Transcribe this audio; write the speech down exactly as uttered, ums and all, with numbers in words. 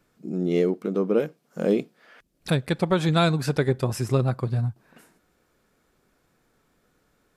nie je úplne dobré, hej. Hej, keď to beží na Linuxe, tak je to asi zle nakodené.